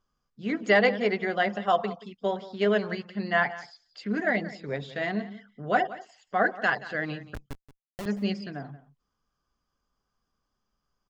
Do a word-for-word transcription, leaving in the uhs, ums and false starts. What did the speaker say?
You've dedicated your life to helping people heal and reconnect to their intuition. What sparked that journey? I just need to know.